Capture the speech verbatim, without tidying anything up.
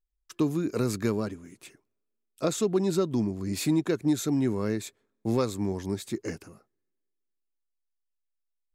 что вы разговариваете, особо не задумываясь и никак не сомневаясь в возможности этого.